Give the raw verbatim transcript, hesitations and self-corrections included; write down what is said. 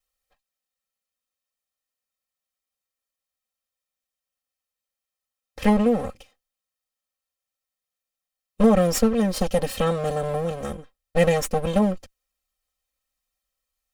Prolog. Morgonsolen kikade fram mellan molnen medan jag stod långt